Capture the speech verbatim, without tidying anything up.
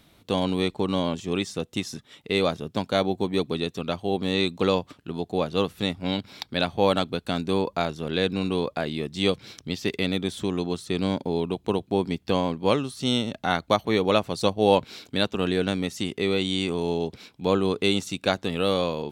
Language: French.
ton we kono Joris tis e wazo ton ka boko bio boje ton da ho me glo lo boko wazo fin hun me da ho na gbekando azole nundo ayodio mi se ene de so lo boseno o dokporopo mi ton bol si a kwa ko yo bola faso ho mi na ton Lionel Messi e we yi o bolo e insi ka ton ro